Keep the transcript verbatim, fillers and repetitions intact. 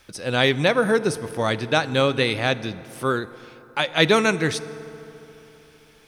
And I have never heard this before. I did not know they had to, for, I, I don't understand.